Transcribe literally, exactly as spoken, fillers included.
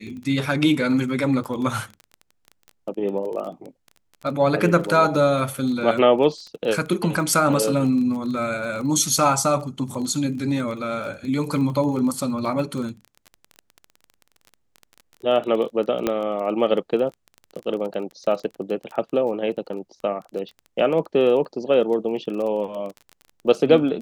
دي حقيقة أنا مش بجاملك والله. حبيبي والله يا أحمد. طب وعلى كده حبيبي بتاع والله. ده في ما ال احنا بص اه خدت لكم كام ساعة مثلا، اه ولا نص ساعة ساعة كنتم مخلصين الدنيا، ولا اليوم كان مطول مثلا، ولا عملتوا إيه؟ لا احنا ب- بدأنا على المغرب كده. تقريبا كانت الساعة ستة بداية الحفلة ونهايتها كانت الساعة حداشر، يعني وقت وقت صغير برضه، مش اللي هو. بس قبل